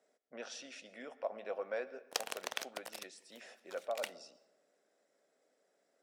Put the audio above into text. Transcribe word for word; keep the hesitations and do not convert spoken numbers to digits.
Myrchy figure parmi les remèdes contre les troubles digestifs et la paralysie.